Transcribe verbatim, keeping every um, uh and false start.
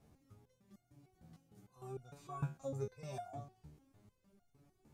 on the front of the panel.